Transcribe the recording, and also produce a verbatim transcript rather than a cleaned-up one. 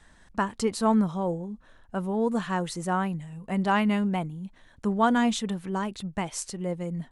But it's on the whole, of all the houses I know, and I know many, the one I should have liked best to live in.